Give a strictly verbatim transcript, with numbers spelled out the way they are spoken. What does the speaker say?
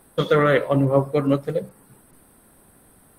ସେତେବେଳେ ଅନୁଭବ କରୁନଥିଲେ।